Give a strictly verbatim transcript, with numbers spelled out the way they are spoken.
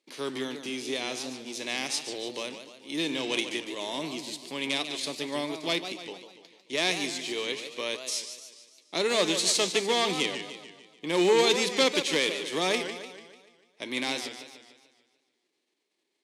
Curb Your Enthusiasm, he's an asshole, but he didn't know what he did wrong. He's just pointing out there's something wrong with white people. Yeah, he's Jewish, but I don't know, there's just something wrong here. You know, who are these perpetrators, right? I mean, I was...